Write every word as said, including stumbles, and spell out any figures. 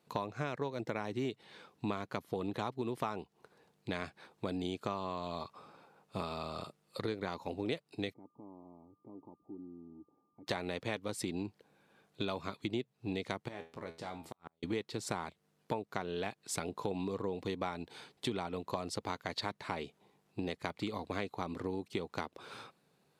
ของห้าโรคอันตรายที่มากับฝนครับคุณผู้ฟังนะวันนี้ก็เอ่อเรื่องราวของพวกนี้นะครับก็ต้องขอบคุณอาจารย์นายแพทย์วสินทร์เลาหะวินิจนะครับแพทย์ประจำฝ่ายเวชศาสตร์ป้องกันและสังคมโรงพยาบาลจุฬาลงกรณ์สภากาชาดไทยนะครับที่ออกมาให้ความรู้เกี่ยวกับ